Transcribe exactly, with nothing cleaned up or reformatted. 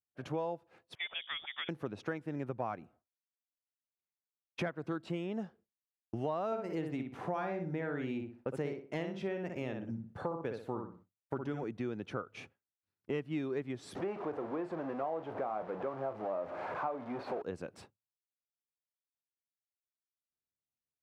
Chapter twelve, for the strengthening of the body. Chapter thirteen, love is the primary, let's say, engine and purpose for, for doing what we do in the church. If you, if you speak with the wisdom and the knowledge of God but don't have love, how useful is it?